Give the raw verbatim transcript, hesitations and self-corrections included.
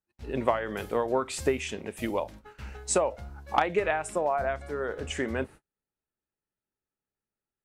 environment or a workstation, if you will. So I get asked a lot after a treatment,